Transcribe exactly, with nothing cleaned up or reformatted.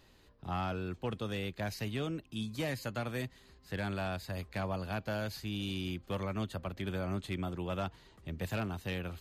al puerto de Castellón, y ya esta tarde serán las eh, cabalgatas, y por la noche, a partir de la noche y madrugada, empezarán a hacer